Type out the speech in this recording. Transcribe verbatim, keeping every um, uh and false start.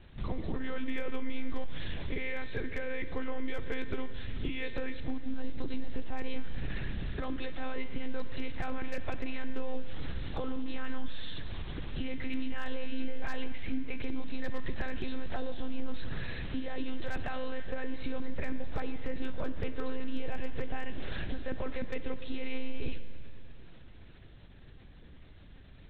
concurrió el día domingo eh, acerca de Colombia-Petro y esta disputa. Una disputa innecesaria. Trump le estaba diciendo que estaban repatriando colombianos y de criminales ilegales, gente que no tiene por qué estar aquí en los Estados Unidos, y hay un tratado de extradición entre ambos países, el cual Petro debiera respetar. No sé por qué Petro quiere